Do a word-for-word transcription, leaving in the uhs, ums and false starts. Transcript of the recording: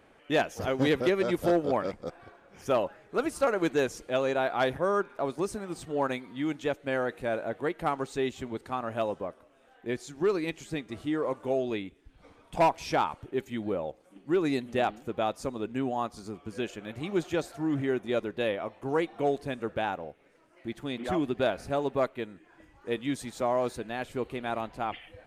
Yes, I, we have given you full warning. So let me start it with this, Elliot. I, I heard, I was listening this morning, you and Jeff Merrick had a great conversation with Connor Hellebuyck. It's really interesting to hear a goalie talk shop, if you will, really in depth about some of the nuances of the position. And he was just through here the other day, a great goaltender battle between yep. two of the best, Hellebuyck and, and U C Saros, and Nashville came out on top.